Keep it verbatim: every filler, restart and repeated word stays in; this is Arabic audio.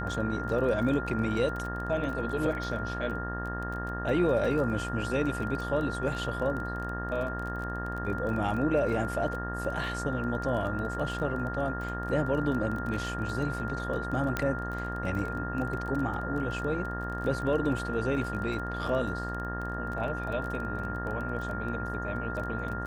عشان يقدروا يعملوا كميات. ثانية انت بتقول وحشة مش حلو. ايوه ايوه مش مش زي اللي في البيت خالص، وحشة خالص. اه بيبقوا معمولة يعني في أت- في احسن المطاعم وفي اشهر المطاعم، تلاقيها برضو م- مش مش زي اللي في البيت خالص مهما كانت، يعني ممكن تكون معقولة شوية بس برضو مش تبقى زي اللي في البيت خالص. انت عارف حلاوة المكرونة البشاميل اللي بتتعمل وتاكلها امتى؟